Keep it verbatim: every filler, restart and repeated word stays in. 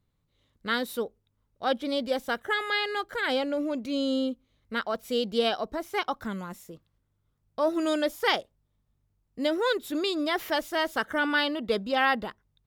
Nanso, ɔdwene deɛ sakraman no kaeɛ no ho dinn na ɔtee deɛ ɔpɛ sɛ ɔka no ase. Ɔhunuu no sɛ, ne ho ntumi nyɛ fɛ sɛ sakraman no da biara da.